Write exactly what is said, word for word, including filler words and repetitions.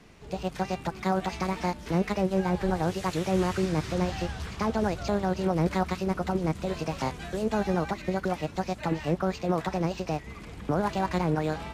でヘッドセット使おうとしたらさ、なんか電源ランプの表示が充電マークになってないし、スタンドの液晶表示もなんかおかしなことになってるしでさ、Windows の音出力をヘッドセットに変更しても音出ないしで、もうわけわからんのよ。